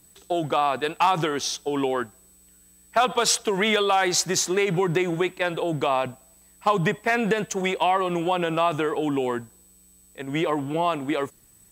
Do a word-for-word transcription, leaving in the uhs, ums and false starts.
O God, and others, O Lord. Help us to realize this Labor Day weekend, O God, how dependent we are on one another, O Lord. And we are one, we are